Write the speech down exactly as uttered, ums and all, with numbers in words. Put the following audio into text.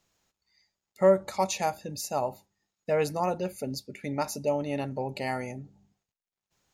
Per Kochev himself, there is not a difference between Macedonian and Bulgarian.